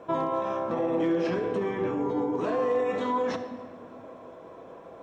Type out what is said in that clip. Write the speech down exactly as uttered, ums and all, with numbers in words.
Mon Dieu, je te louerai.